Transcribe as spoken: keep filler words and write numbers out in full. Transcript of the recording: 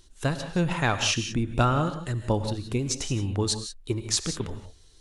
That her house should be barred and bolted against him was inexplicable.